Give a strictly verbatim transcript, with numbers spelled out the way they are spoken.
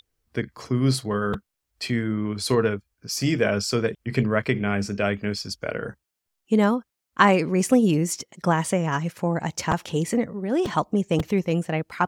the clues were to sort of see that so that you can recognize the diagnosis better? You know, I recently used Glass A I for a tough case, and it really helped me think through things that I probably